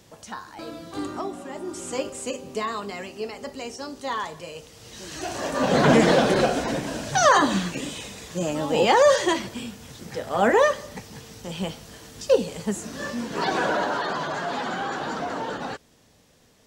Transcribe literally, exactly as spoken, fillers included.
Time. Oh, for heaven's sake, sit down, Eric. You make the place untidy. Ah, there we are. Dora. Cheers.